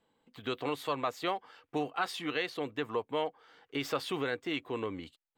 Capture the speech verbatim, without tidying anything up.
de transformation pour assurer son développement et sa souveraineté économique.